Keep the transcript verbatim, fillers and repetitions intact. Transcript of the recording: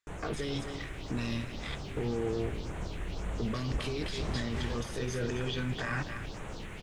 Vocês, né, o, o banquete, né, de vocês ali, o jantar.